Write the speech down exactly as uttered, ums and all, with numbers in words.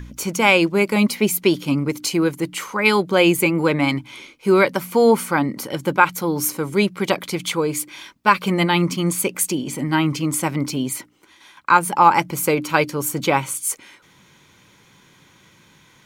Today, we're going to be speaking with two of the trailblazing women who were at the forefront of the battles for reproductive choice back in the nineteen sixties and nineteen seventies. As our episode title suggests,